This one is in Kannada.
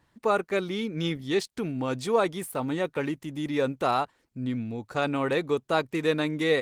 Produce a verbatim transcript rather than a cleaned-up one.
ಪಾರ್ಕಲ್ಲಿ ನೀವ್ ಎಷ್ಟ್ ಮಜ್ವಾಗಿ ಸಮಯ ಕಳೀತಿದೀರಿ ಅಂತ ನಿಮ್ ಮುಖ ನೋಡೇ ಗೊತ್ತಾಗ್ತಿದೆ ನಂಗೆ.